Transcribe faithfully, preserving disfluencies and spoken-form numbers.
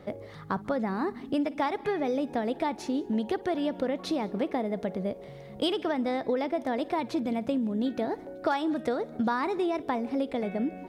அப்போதான் இந்த கருப்பு வெள்ளை தொலைக்காட்சி மிகப்பெரிய புரட்சியாகவே கருதப்பட்டது. இன்னைக்கு வந்து உலக தொலைக்காட்சி தினத்தை முன்னிட்டு கோயம்புத்தூர் பாரதியார் பல்கலைக்கழகம்